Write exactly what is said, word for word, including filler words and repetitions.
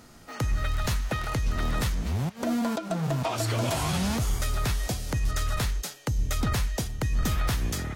Azkaban.